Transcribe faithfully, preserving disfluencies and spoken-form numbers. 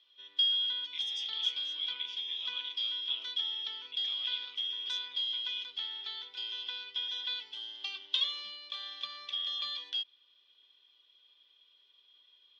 Esta situación fue el origen de la variedad Arábica, única variedad reconocida argentina.